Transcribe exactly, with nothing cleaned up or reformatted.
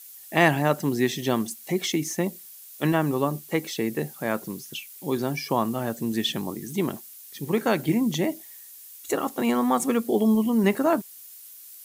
Eğer hayatımız yaşayacağımız tek şey ise önemli olan tek şey de hayatımızdır. O yüzden şu anda hayatımızı yaşamalıyız, değil mi? Şimdi buraya kadar gelince bir taraftan inanılmaz böyle bir olumluluğun ne kadar